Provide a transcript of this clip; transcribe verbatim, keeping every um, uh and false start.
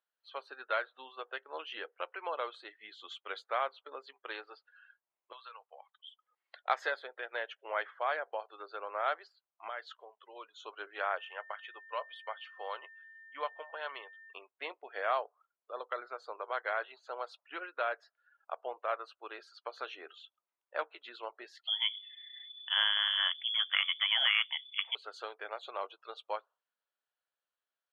as facilidades do uso da tecnologia para aprimorar os serviços prestados pelas empresas nos aeroportos. Acesso à internet com Wi-Fi a bordo das aeronaves, mais controle sobre a viagem a partir do próprio smartphone e o acompanhamento em tempo real da localização da bagagem são as prioridades apontadas por esses passageiros. É o que diz uma pesquisa da Associação Internacional de Transporte.